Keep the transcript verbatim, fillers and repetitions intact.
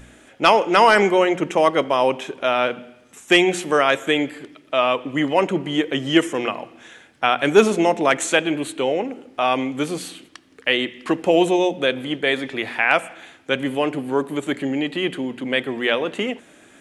Now, now I'm going to talk about uh, things where I think uh, we want to be a year from now. Uh, and this is not like set into stone. Um, this is a proposal that we basically have that we want to work with the community to, to make a reality.